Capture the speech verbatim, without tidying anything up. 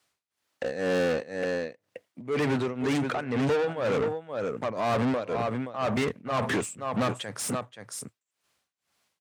Ee, e, böyle bir durumda ilk annemi babamı ararım. Babamı ararım. Pardon abimi ararım. Abimi abi ne yapıyorsun? Ne yapacaksın? Ne yapacaksın?